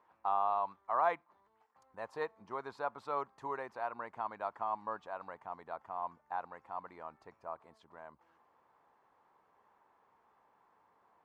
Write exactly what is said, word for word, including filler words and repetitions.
Um, all right. That's it. Enjoy this episode. Tour dates, adam ray comedy dot com. Merch, adam ray comedy dot com. Adam Ray Comedy on TikTok, Instagram.